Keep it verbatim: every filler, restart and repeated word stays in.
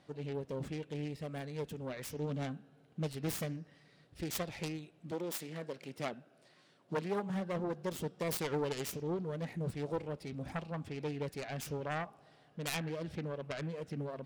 وتوفيقه ثمانية وعشرون مجلسا في شرح دروس هذا الكتاب، واليوم هذا هو الدرس التاسع والعشرون، ونحن في غرة محرم في ليلة عاشوراء من عام ألف وأربعمائة وأربعين